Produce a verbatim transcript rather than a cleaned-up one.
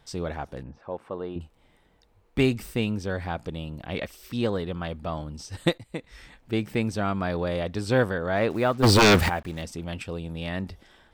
See what happens. Hopefully, big things are happening. I, I feel it in my bones. Big things are on my way. I deserve it, right? We all deserve happiness eventually in the end.